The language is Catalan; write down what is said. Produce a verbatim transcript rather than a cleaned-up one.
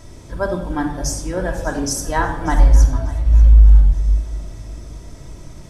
Troba documentació de Felicià Maresme.